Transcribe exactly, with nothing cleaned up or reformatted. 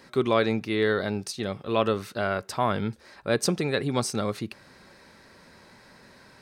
good lighting gear and, you know, a lot of uh, time. Uh, it's something that he wants to know if he